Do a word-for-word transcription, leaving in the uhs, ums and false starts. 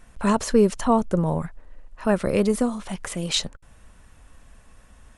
Perhaps we have taught them more. However, it is all vexation.